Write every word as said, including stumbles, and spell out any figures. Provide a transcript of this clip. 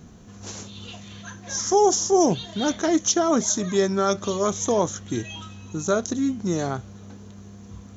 фу фу накачал себе на кроссовки за три дня